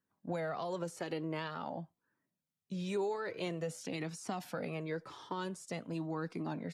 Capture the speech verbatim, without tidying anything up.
where all of a sudden now you're in this state of suffering and you're constantly working on your